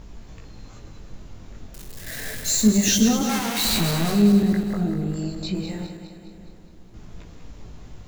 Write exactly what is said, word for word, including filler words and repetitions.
смешная семейная комедия